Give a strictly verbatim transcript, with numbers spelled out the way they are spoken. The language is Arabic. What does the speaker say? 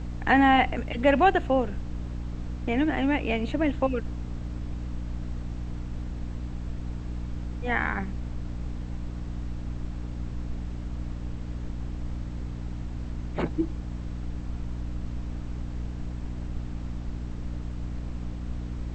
انا جربوع ده فار، يعني لون أنواع- يعني شبه الفار. يا